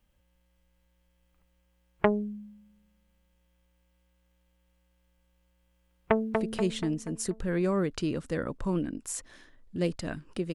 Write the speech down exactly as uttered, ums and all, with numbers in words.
and superiority of their opponents, later giving